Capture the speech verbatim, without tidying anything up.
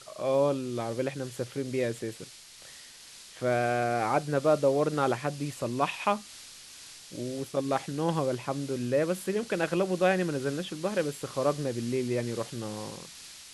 اه العربية اللي احنا مسافرين بيها اساسا. فقعدنا بقى دورنا على حد يصلحها، وصلحناها والحمد لله. بس اليوم كان اغلبه ضايع يعني، ما نزلناش البحر، بس خرجنا بالليل يعني، رحنا